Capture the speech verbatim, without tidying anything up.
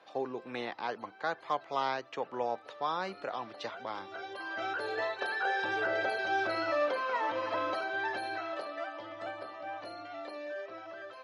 ហូលលោកអ្នកអាចបង្កើតផលផ្លែជាប់លាប់ថ្វាយព្រះអង្គម្ចាស់បាន